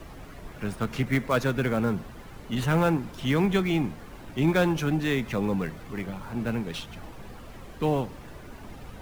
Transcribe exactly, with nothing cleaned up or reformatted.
그래서 더 깊이 빠져들어가는 이상한 기형적인 인간 존재의 경험을 우리가 한다는 것이죠. 또